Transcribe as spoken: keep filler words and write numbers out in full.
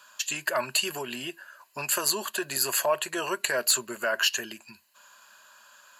stieg am Tivoli und versuchte die sofortige Rückkehr zu bewerkstelligen.